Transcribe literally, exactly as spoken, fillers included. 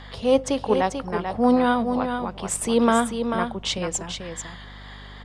keti kula na kunywa wa kisima na kucheza.